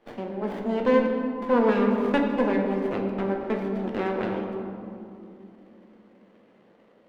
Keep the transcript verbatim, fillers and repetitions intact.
and was needed to allow circular music on the Christian airway.